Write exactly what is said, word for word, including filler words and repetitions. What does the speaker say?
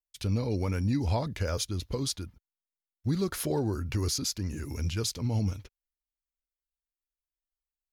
to know when a new Hogcast is posted. We look forward to assisting you in just a moment.